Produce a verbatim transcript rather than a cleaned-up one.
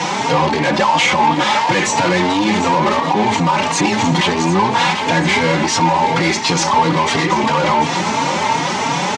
dohody na ďalšom predstavení v novom roku, v marci, v březnu, takže by som mohol prísť s kolegom Filipom Tellerom.